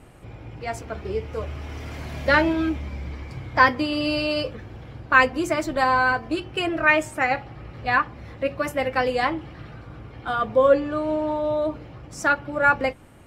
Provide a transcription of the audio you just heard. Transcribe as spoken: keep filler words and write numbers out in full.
Ya seperti itu. Dan tadi pagi saya sudah bikin resep ya, request dari kalian, uh, bolu sakura black